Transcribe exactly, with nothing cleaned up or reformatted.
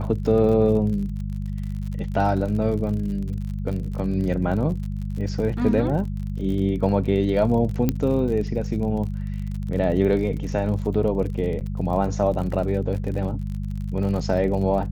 justo estaba hablando con, con, con mi hermano eh, sobre este Ujú. tema y como que llegamos a un punto de decir así como, mira, yo creo que quizás en un futuro, porque como ha avanzado tan rápido todo este tema, uno no sabe cómo va a